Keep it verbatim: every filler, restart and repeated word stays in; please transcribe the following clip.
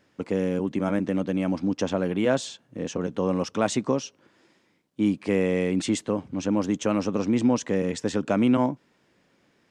porque últimamente no teníamos muchas alegrías, eh, sobre todo en los clásicos, y que, insisto, nos hemos dicho a nosotros mismos que este es el camino,